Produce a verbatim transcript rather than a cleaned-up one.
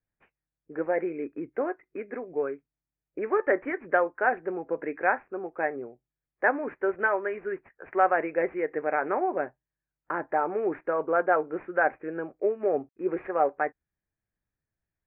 Говорили и тот, и другой. И вот отец дал каждому по прекрасному коню. Тому, что знал наизусть словари газеты Воронова, а тому, что обладал государственным умом и вышивал по